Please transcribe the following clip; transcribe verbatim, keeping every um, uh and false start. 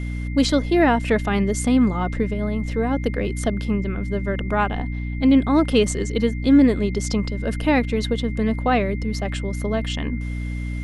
We shall hereafter find the same law prevailing throughout the great subkingdom of the vertebrata, and in all cases it is eminently distinctive of characters which have been acquired through sexual selection.